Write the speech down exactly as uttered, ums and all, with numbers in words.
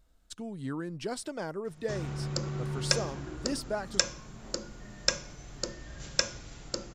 School year in just a matter of days. But for some, this back to